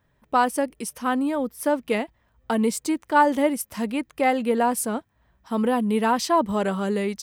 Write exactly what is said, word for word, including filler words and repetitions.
आसपासक स्थानीय उत्सवकेँ अनिश्चित काल धरि स्थगित कयल गेलासँ हमरा निराशा भऽ रहल अछि।